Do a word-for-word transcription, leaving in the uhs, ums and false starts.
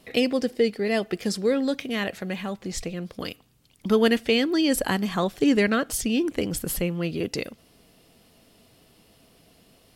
able to figure it out because we're looking at it from a healthy standpoint. But when a family is unhealthy, they're not seeing things the same way you do.